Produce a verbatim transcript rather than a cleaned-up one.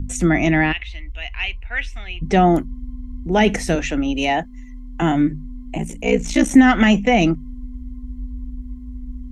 customer interaction. But I personally don't like social media. Um, it's it's just not my thing.